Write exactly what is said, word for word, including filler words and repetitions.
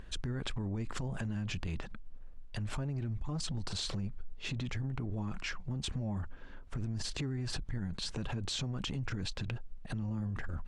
spirits were wakeful and agitated, and finding it impossible to sleep, she determined to watch once more for the mysterious appearance that had so much interested and alarmed her.